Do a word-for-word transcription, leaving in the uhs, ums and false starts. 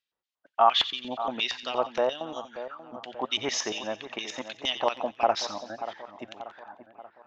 Acho que no começo dava até um, um pouco de receio, né? Porque sempre tem aquela comparação, né? Tipo,